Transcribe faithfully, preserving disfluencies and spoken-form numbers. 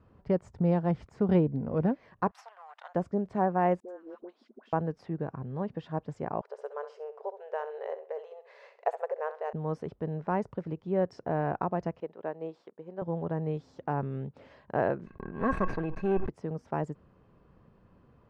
Jetzt mehr Recht zu reden, oder? Absolut. Und das nimmt teilweise wirklich spannende Züge an, ne? Ich beschreibe das ja auch, dass in manchen Gruppen dann in Berlin erstmal genannt werden muss, ich bin weiß, privilegiert, äh, Arbeiterkind oder nicht, Behinderung oder nicht, ähm, äh, ne, Sexualität beziehungsweise